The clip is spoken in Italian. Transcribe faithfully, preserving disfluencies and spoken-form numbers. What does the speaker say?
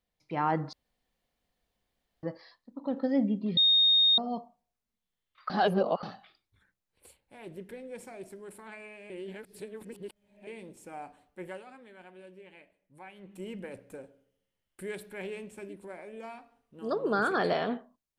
spiagge, proprio qualcosa di diverso. Allora, Eh, dipende, sai, se vuoi fare i lezioni esperienza, perché allora mi verrebbe da dire vai in Tibet, più esperienza di quella non non non ce n'è. male.